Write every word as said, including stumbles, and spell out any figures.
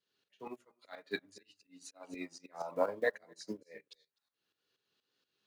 Schon verbreiteten sich die Salesianer in der ganzen Welt.